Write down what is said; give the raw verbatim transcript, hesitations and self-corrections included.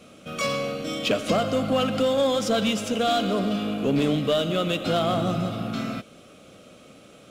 Ci ha fatto qualcosa di strano, come un bagno a metà.